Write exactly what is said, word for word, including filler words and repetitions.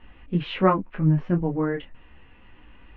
He shrunk from the simple word.